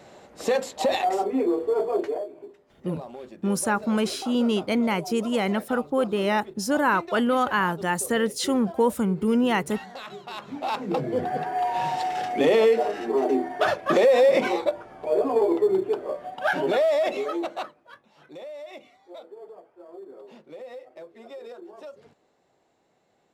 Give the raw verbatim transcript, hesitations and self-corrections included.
Sets text. Musa kuma shi ne ɗan Najeriya na farko da ya zura ƙwallo a gasar cin kofin duniya ta Play. Play. Play. Play.